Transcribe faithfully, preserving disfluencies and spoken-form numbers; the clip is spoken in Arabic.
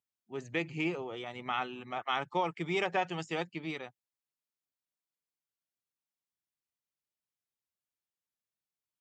with big he يعني مع ال مع مع الكور الكبيرة تأتي مسؤوليات كبيرة.